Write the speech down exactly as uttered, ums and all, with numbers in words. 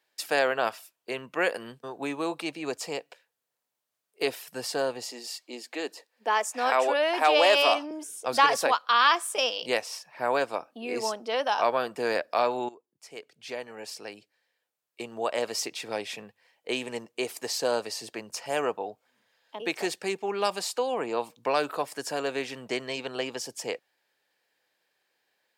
Fair enough. In Britain, we will give you a tip if the service is, is good. That's not How, true, however, James. That's say, what I say. Yes, however. You won't do that. I won't do it. I will tip generously in whatever situation, even in, if the service has been terrible. Anything. Because people love a story of bloke off the television, didn't even leave us a tip.